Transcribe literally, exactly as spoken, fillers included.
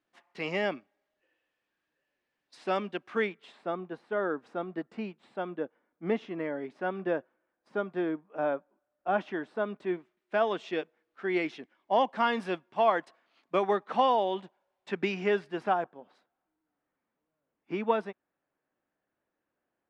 to Him. Some to preach, some to serve, some to teach, some to missionary, some to some to uh, usher, some to fellowship creation. All kinds of parts, but we're called to be His disciples. He wasn't